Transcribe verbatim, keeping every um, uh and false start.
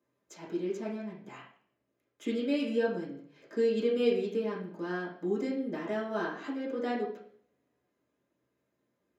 자비를 찬양한다. 주님의 위엄은 그 이름의 위대함과 모든 나라와 하늘보다 높